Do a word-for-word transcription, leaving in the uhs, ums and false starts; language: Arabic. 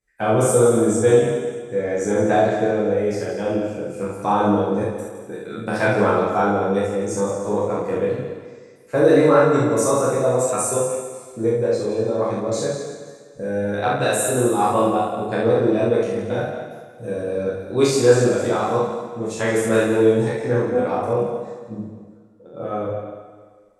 أه بص، أنا بالنسبة لي آه، زي ما أنت عارف كده، أنا إيه شغال في في قطاع المقاولات. بخدم على قطاع المقاولات، يعني سواء طرق أو كباري. فأنا اليوم عندي ببساطة كده بصحى الصبح، نبدأ شغلنا، أروح الورشة. آه، أبدأ أستلم الأعطال بقى، مكالمات من اللي قلبك يحبها. آه، وشي لازم يبقى فيه أعطال، مفيش حاجة اسمها إن أنا ينهك كده من غير أعطال. آه،